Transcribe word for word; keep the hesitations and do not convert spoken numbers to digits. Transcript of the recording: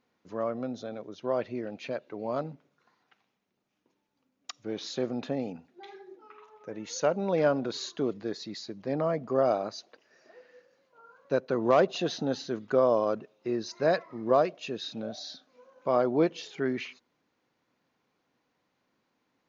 of Romans, and it was right here in chapter one, verse seventeen, that he suddenly understood this. He said, "Then I grasped that the righteousness of God is that righteousness by which through